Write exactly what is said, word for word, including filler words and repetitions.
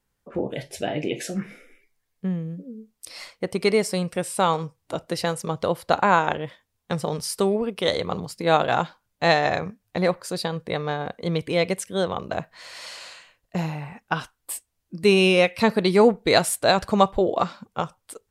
på rätt väg liksom. Mm. Jag tycker det är så intressant att det känns som att det ofta är en sån stor grej man måste göra. Eh, eller jag också känt det med, i mitt eget skrivande. Eh, att det är kanske det jobbigaste att komma på. Att